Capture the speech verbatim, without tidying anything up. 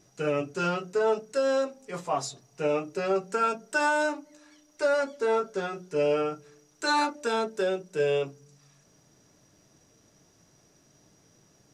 Tan, tan, tan, tan. Eu faço tan, tan, tan, tan, tan, tan, tan, tan, tan, tan, tan, tan.